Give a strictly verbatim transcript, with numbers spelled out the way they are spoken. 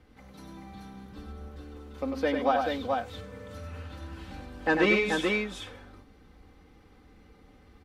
From the same, same glass. Same glass. And, and these, and these